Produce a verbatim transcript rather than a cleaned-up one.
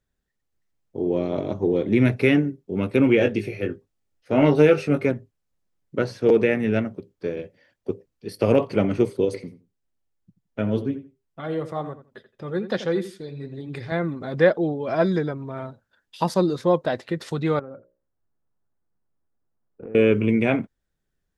هو هو ليه مكان ومكانه بيأدي فيه حلو، فما اتغيرش مكانه. بس هو ده يعني اللي انا كنت كنت استغربت لما شفته اصلا. فاهم قصدي؟ ايوه فاهمك. طب انت شايف ان بلينجهام اداؤه قل لما حصل الاصابه بتاعت كتفه دي ولا لا؟ آه، بلينجهام